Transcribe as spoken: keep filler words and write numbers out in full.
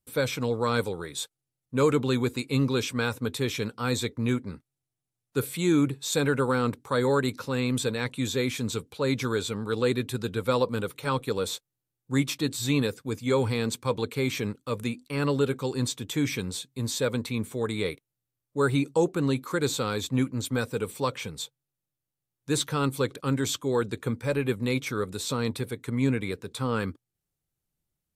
professional rivalries, notably with the English mathematician Isaac Newton. The feud centered around priority claims and accusations of plagiarism related to the development of calculus reached its zenith with Johann's publication of the Analytical Institutions in seventeen forty-eight, where he openly criticized Newton's method of fluxions. This conflict underscored the competitive nature of the scientific community at the time,